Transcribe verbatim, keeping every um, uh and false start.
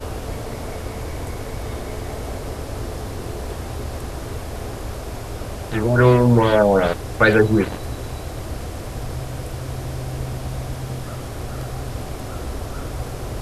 Agora uma paisagismo.